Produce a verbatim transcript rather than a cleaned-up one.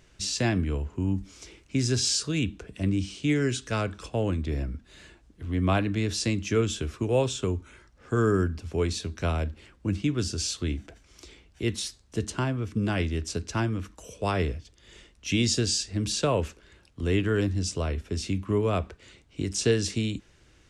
Samuel, who he's asleep and he hears God calling to him. It reminded me of Saint Joseph, who also heard the voice of God when he was asleep. It's the time of night. It's a time of quiet. Jesus himself, later in his life, as he grew up, it says he